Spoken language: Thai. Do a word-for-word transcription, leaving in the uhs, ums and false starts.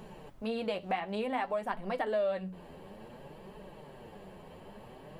มีเด็กแบบนี้แหละบริษัทถึงไม่เจริญ